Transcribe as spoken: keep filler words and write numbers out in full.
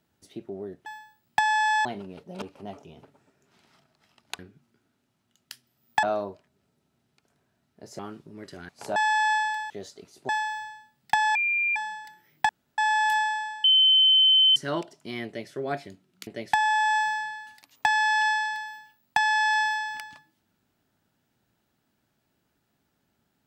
People were finding it, they were connecting it. So, that's on one more time. So, just explain. This helped, and thanks for watching. And thanks.